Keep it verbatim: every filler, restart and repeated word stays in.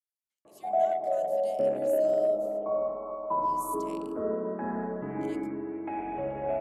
If you're not confident in yourself, you stay.